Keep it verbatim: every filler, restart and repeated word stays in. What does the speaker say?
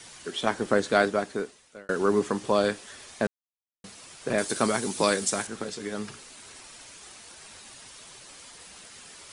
or sacrifice guys back to or removed from play, and they have to come back and play and sacrifice again.